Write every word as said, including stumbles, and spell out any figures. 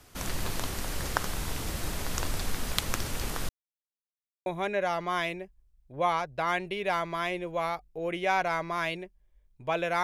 मोहन रामायण वा दाण्डि रामायण वा ओड़िया रामायण बलराम